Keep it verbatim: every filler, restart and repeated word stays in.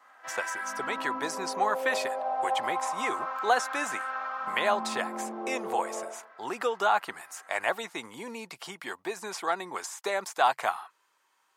Processes to make your business more efficient, which makes you less busy. Mail checks, invoices, legal documents, and everything you need to keep your business running with Stamps dot com.